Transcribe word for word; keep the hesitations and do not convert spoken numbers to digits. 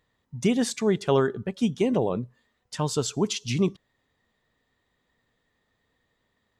Data storyteller Becky Gandelon tells us which Genie